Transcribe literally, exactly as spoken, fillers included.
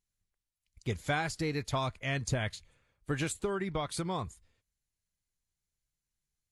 Get fast data, talk, and text for just thirty bucks a month.